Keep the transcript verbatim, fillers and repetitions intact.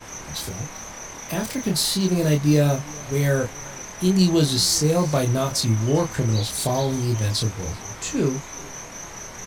Thanks, Phil. After conceiving an idea where Indy was assailed by Nazi war criminals following the events of World War Two,